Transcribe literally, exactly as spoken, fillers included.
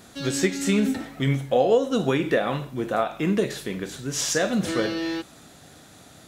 The sixteenth, we move all the way down with our index finger to the seventh fret.